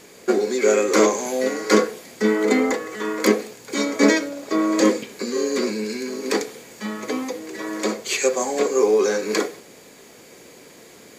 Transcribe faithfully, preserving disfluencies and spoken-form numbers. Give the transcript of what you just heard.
Pull me right along. Mm-hmm. Kept on rolling.